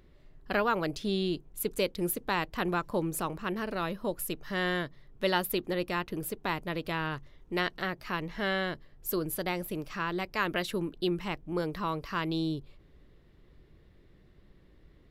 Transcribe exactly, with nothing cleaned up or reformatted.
ระหว่างวันที่ สิบเจ็ดถึงสิบแปด ธันวาคม สองพันห้าร้อยหกสิบห้า เวลา สิบนาฬิกา ถึง สิบแปดนาฬิกา ณ อาคาร ห้า ศูนย์แสดงสินค้าและการประชุม Impact เมืองทองธานี